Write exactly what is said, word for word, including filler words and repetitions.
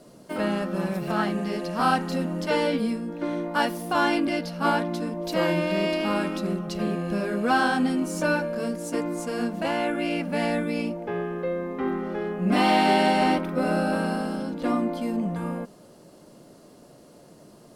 I find it hard to tell you, I find it hard to tell it hard to keep a run in circles. It's a very, very mad world, don't you know?